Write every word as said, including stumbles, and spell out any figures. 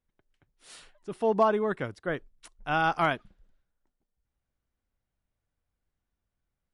It's a full body workout. It's great. Uh, all right.